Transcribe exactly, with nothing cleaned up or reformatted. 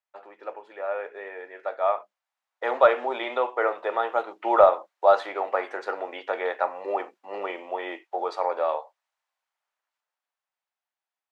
tuviste la posibilidad de, de venirte acá. Es un país muy lindo, pero en temas de infraestructura, voy a decir que es un país tercermundista que está muy, muy, muy poco desarrollado.